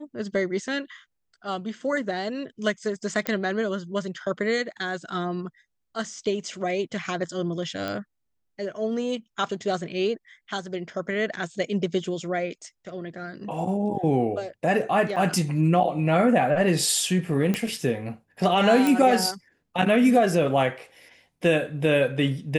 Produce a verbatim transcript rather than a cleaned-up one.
It's very recent. Uh, before then, like the, the Second Amendment was was interpreted as um a state's right to have its own militia. And only after two thousand eight has it been interpreted as the individual's right to own a gun. Oh, but, that I yeah. I did not know that. That is super interesting. Because I know you guys, yeah. I know you guys are like the the the